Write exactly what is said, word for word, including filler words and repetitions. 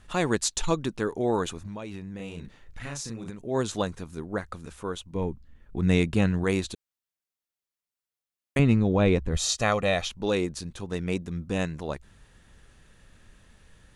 Pirates tugged at their oars with might and main, passing within oar's length of the wreck of the first boat, when they again raised, straining away at their stout ash blades until they made them bend like